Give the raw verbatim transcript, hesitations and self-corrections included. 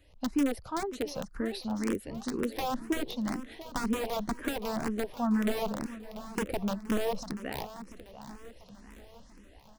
If he was conscious of personal reasons, it was well fortunate that he had the cover of the former motive. He could make the most of that.